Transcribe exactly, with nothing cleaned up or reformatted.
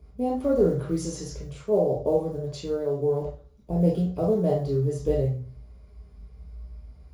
Man further increases his control over the material world by making other men do his bidding.